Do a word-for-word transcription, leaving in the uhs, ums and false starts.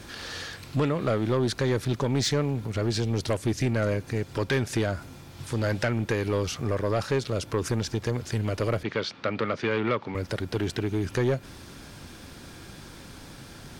Bueno, la Bilbao Vizcaya Film Commission, como sabéis, es nuestra oficina que potencia fundamentalmente los, los rodajes, las producciones cinematográficas, tanto en la ciudad de Bilbao como en el territorio histórico de Vizcaya.